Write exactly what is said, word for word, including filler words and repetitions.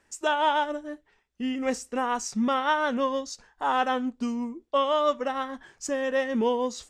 Y nuestras manos harán tu obra, seremos